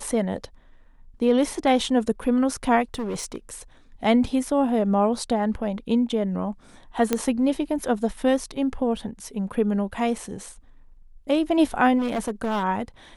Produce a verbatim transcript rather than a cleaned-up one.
Senate, the elucidation of the criminal's characteristics and his or her moral standpoint in general has a significance of the first importance in criminal cases. Even if only as a guide